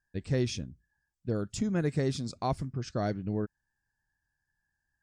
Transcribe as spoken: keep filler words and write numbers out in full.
Medication. There are two medications often prescribed in order